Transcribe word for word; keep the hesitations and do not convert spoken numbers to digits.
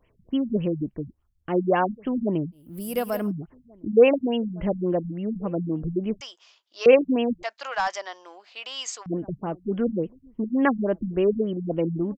ಹೀಗೆ ಹೇಳಿತು: ಅಯ್ಯ ಚೂಡನೆ, ವೀರವರ್ಮ ಏಳನೇ ಯುದ್ಧರಂಗದ ವ್ಯೂಹವನ್ನು ಭೇದಿಸಿ ಏಳನೇ ಶತ್ರುರಾಜನನ್ನು ಹಿಡಿಯಿಸುವಂತಹ ಕುದುರೆ ನಿನ್ನ ಹೊರತು ಬೇರೆ ಇಲ್ಲವೆಂದು